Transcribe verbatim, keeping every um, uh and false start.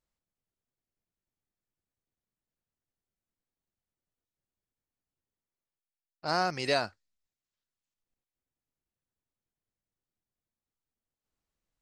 Ah, mirá.